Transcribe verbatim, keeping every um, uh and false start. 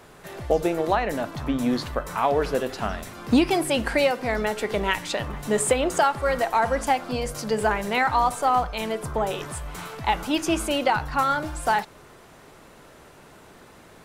while being light enough to be used for hours at a time. You can see Creo Parametric in action, the same software that Arbortech used to design their AllSaw and its blades, at p t c dot com slash